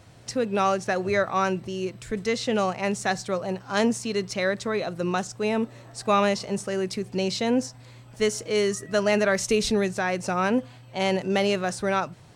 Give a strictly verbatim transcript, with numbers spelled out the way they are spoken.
to acknowledge that we are on the traditional, ancestral, and unceded territory of the Musqueam, Squamish, and Tsleil-Waututh nations. This is the land that our station resides on, and many of us were not